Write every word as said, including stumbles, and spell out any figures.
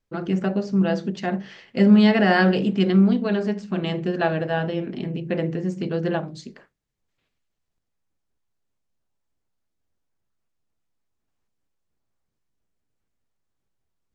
uno aquí está acostumbrado a escuchar, es muy agradable y tiene muy buenos exponentes, la verdad, en, en diferentes estilos de la música.